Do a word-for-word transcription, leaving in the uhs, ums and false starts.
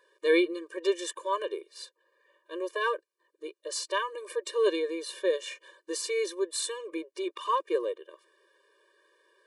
They're eaten in prodigious quantities, and without the astounding fertility of these fish, the seas would soon be depopulated of them.